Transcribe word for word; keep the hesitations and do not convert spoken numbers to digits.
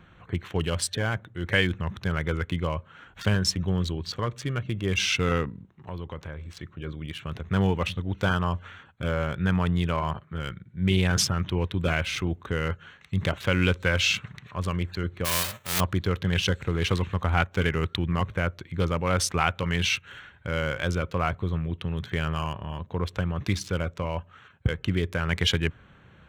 akik fogyasztják, ők eljutnak tényleg ezekig a fancy gonzót szalagcímekig, és azokat elhiszik, hogy az úgy is van. Tehát nem olvasnak utána, nem annyira mélyen szántó a tudásuk, inkább felületes az, amit ők a napi történésekről és azoknak a hátteréről tudnak. Tehát igazából ezt látom, és ezzel találkozom úton útfélen a, a korosztályban, tisztelet a kivételnek, és egyéb